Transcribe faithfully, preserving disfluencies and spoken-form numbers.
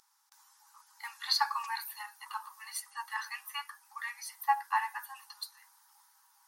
Enpresa komertzial eta publizitate agentziek gure bizitzak arakatzen dituzte.